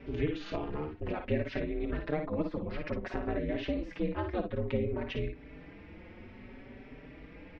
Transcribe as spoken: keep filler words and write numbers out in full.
Wilsona. Dla pierwszej linii metra głos użyczył Ksawery Jasiński, a dla drugiej Maciej